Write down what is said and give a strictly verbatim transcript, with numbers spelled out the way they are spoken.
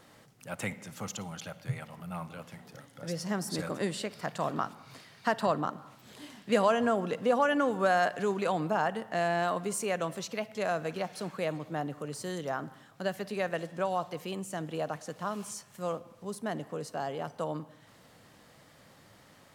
Jag tänkte första gången släppte jag igenom, men andra tänkte jag bäst. Det är så hemskt mycket om ursäkt, herr talman. Herr talman. Vi har en, vi har en orolig omvärld och vi ser de förskräckliga övergrepp som sker mot människor i Syrien. Och därför tycker jag det är väldigt bra att det finns en bred acceptans för, hos människor i Sverige att de